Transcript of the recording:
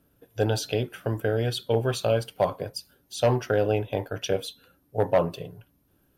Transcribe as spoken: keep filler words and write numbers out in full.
then escaped from various oversized pockets, some trailing handkerchiefs or bunting.